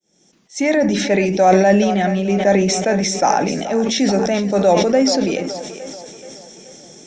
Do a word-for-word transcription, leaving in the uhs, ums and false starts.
Si era riferito alla linea militarista di Stalin e ucciso tempo dopo dai sovietici.